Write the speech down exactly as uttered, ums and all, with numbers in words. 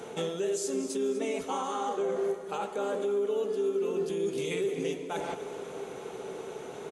Listen to me holler, cock-a-doodle-doodle-doo, give me back